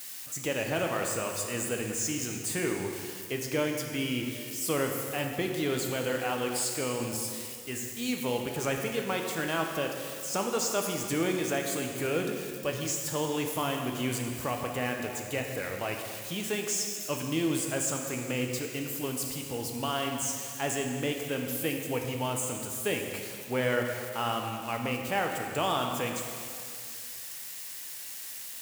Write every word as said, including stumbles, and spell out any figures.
to get ahead of ourselves is that in season two, it's going to be sort of ambiguous whether Alex Scones is evil, because I think it might turn out that some of the stuff he's doing is actually good, but he's totally fine with using propaganda to get there. Like, he thinks of news as something made to influence people's minds, as in make them think what he wants them to think, where um, our main character, Don, thinks,